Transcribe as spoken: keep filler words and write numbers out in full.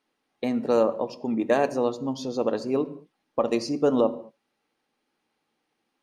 Entre els convidats a les noces a Brasil participen la